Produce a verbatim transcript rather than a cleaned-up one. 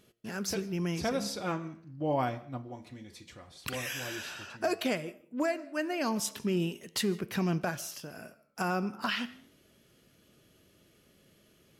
Absolutely amazing. Tell us um, why Number One Community Trust. Why, why you're supporting them. Okay, when when they asked me to become ambassador, um, I had